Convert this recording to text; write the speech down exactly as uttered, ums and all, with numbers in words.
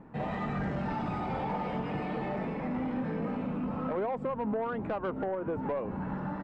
And we also have a mooring cover for this boat.